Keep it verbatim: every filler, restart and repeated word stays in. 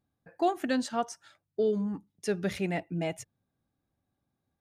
confidence had om te beginnen met